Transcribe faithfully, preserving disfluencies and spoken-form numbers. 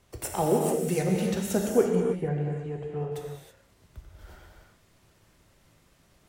auf, während die Tastatur initialisiert wird.